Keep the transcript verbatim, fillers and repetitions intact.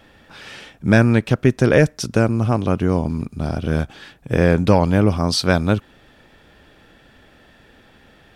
Men kapitel ett, den handlade ju om när Daniel och hans vänner